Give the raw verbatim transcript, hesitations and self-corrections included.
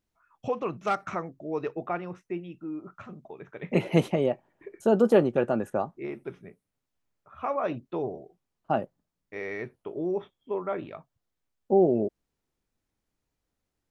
本当のザ観光でお金を捨てに行く観光ですかね。いやいや、それはどちらに行かれたんですか？えっとですね、ハワイと、はい。えっと、オーストラリア。おお。